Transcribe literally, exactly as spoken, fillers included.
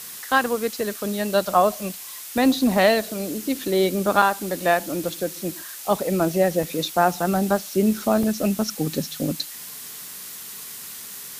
gerade wo wir telefonieren, da draußen Menschen helfen, sie pflegen, beraten, begleiten, unterstützen, auch immer sehr, sehr viel Spaß, weil man was Sinnvolles und was Gutes tut.